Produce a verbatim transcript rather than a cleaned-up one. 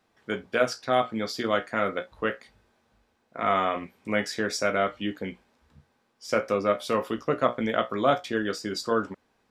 the desktop, and you'll see like kind of the quick um, links here set up. You can set those up. So if we click up in the upper left here, you'll see the storage.